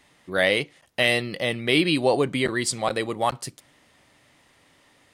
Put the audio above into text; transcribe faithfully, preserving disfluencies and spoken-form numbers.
Ray, and and maybe what would be a reason why they would want to